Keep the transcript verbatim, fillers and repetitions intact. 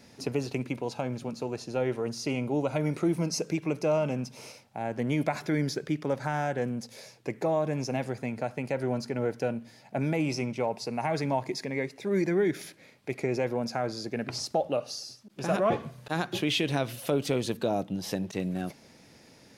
So visiting people's homes once all this is over and seeing all the home improvements that people have done and uh, the new bathrooms that people have had and the gardens and everything, I think everyone's going to have done amazing jobs, and the housing market's going to go through the roof because everyone's houses are going to be spotless. Is perhaps, that right? Perhaps we should have photos of gardens sent in now.